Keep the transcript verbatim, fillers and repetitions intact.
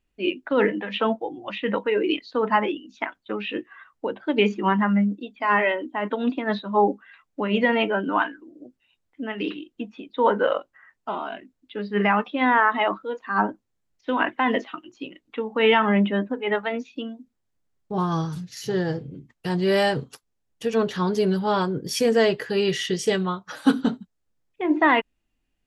自己个人的生活模式都会有一点受它的影响。就是我特别喜欢他们一家人在冬天的时候围着那个暖炉，在那里一起坐着，呃，就是聊天啊，还有喝茶、吃晚饭的场景，就会让人觉得特别的温馨。哇，是感觉这种场景的话，现在可以实现吗？现在